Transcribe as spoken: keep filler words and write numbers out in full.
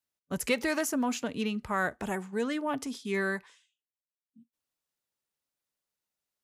Let's get through this emotional eating part, but I really want to hear